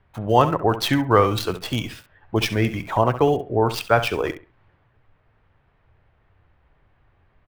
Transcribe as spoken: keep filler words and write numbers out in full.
one or two rows of teeth, which may be conical or spatulate.